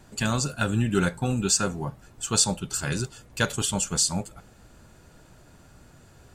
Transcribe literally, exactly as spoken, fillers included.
quinze avenue de la Combe de Savoie, soixante-treize, quatre cent soixante